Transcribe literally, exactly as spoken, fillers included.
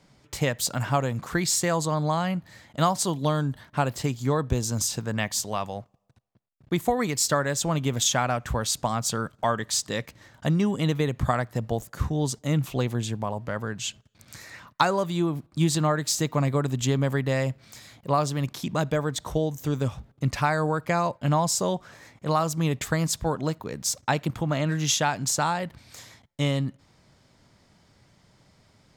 tips on how to increase sales online and also learn how to take your business to the next level. Before we get started, I just want to give a shout out to our sponsor, Arctic Stick, a new innovative product that both cools and flavors your bottled beverage. I love you using Arctic Stick when I go to the gym every day. It allows me to keep my beverage cold through the entire workout, and also it allows me to transport liquids. I can put my energy shot inside, and